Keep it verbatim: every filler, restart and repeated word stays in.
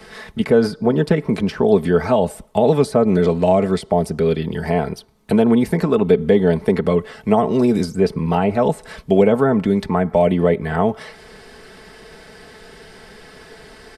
Because when you're taking control of your health, all of a sudden there's a lot of responsibility in your hands. And then when you think a little bit bigger and think about not only is this my health, but whatever I'm doing to my body right now,